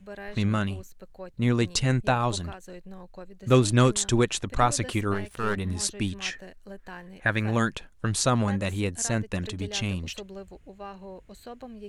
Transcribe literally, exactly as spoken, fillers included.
me money, nearly ten thousand, those notes to which the prosecutor referred in his speech, having learnt from someone that he had sent them to be changed.